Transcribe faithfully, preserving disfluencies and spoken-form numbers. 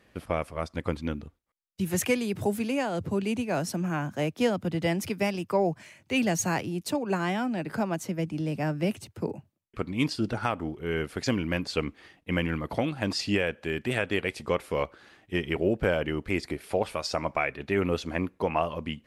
fra, fra resten af kontinentet. De forskellige profilerede politikere, som har reageret på det danske valg i går, deler sig i to lejre, når det kommer til, hvad de lægger vægt på. På den ene side, der har du øh, for eksempel en mand som Emmanuel Macron. Han siger, at øh, det her det er rigtig godt for øh, Europa og det europæiske forsvarssamarbejde. Det er jo noget, som han går meget op i.